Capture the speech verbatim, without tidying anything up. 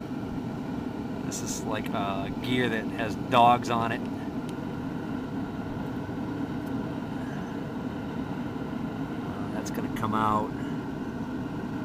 This is like uh, gear that has dogs on it. Uh, that's going to come out.